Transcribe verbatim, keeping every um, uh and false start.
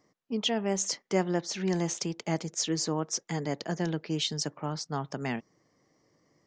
IntraWest develops real estate at its resorts and at other locations across North America.